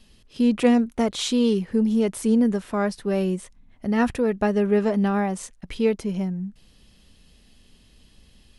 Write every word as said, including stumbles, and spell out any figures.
He dreamt that she, whom he had seen in the forest ways, and afterward by the river Anaris, appeared to him.